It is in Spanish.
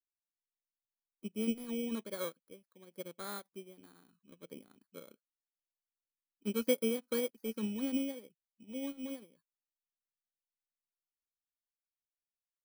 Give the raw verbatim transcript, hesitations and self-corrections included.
Y tiene un operador, que es como el que reparte y llena los botellones, bla, bla. Entonces ella fue, se hizo muy amiga de él, muy, muy amiga.